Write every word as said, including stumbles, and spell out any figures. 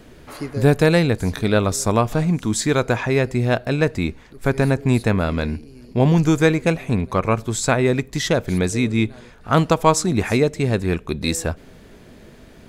ذات ليلة خلال الصلاة فهمت سيرة حياتها التي فتنتني تماما، ومنذ ذلك الحين قررت السعي لاكتشاف المزيد عن تفاصيل حياة هذه القديسة.